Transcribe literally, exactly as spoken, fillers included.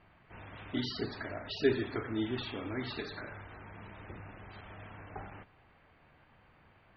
一節から、出エジプト記にじゅっ章の一節から。